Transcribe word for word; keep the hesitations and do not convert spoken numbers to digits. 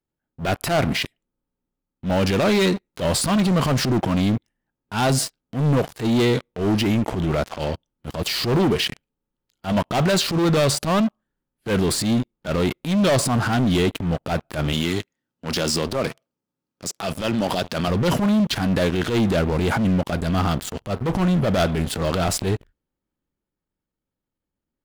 بدتر میشه. ماجرای داستانی که میخوایم شروع کنیم از اون نقطه اوج این کدورت ها میخواد شروع بشه. اما قبل از شروع داستان فردوسی برای این داستان هم یک مقدمه مجزا داره. پس اول مقدمه رو بخونیم، چند دقیقه‌ای درباره همین مقدمه هم صحبت بکنیم و بعد بریم سراغ اصل